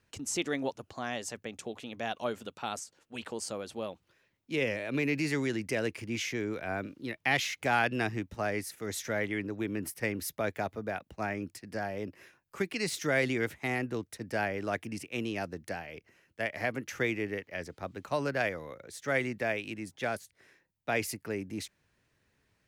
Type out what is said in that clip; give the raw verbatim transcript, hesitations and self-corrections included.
considering what the players have been talking about over the past week or so as well. Yeah, I mean, it is a really delicate issue. Um, you know, Ash Gardner, who plays for Australia in the women's team, spoke up about playing today. And Cricket Australia have handled today like it is any other day. They haven't treated it as a public holiday or Australia Day. It is just basically this